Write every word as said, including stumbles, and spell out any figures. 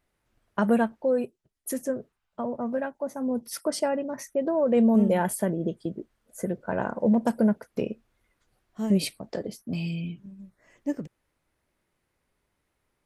脂っこい、つつ、あ脂っこさも少しありますけど、レモンであっうん。さりできる、するから、重たくなくて美味しはい。かったですね。うんなんか